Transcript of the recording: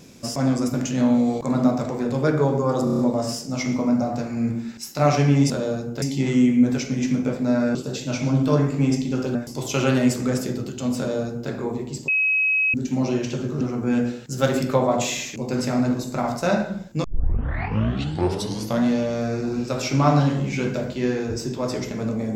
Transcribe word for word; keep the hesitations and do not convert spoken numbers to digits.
Z panią zastępczynią komendanta powiatowego była rozmowa z naszym komendantem Straży Miejskiej. My też mieliśmy pewne, nasz monitoring miejski do tego, spostrzeżenia i sugestie dotyczące tego, w jaki sposób być może jeszcze wykorzystać, żeby zweryfikować potencjalnego sprawcę. No, sprawca zostanie zatrzymany i że takie sytuacje już nie będą miały